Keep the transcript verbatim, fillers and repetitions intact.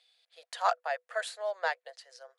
He taught by personal magnetism.